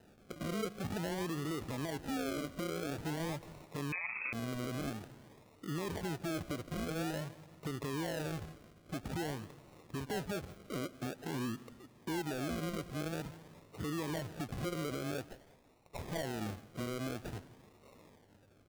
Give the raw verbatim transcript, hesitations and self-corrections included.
Entonces, eh, el, el, la línea nuclear sería la ficción de la net, saben, de la net.